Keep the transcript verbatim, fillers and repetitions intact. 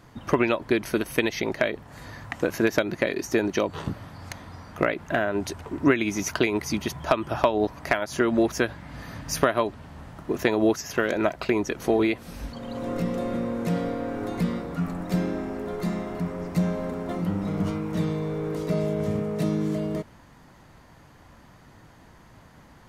Probably not good for the finishing coat, but for this undercoat it's doing the job great, and really easy to clean because you just pump a whole canister of water, spray a whole thing of water through it, and that cleans it for you.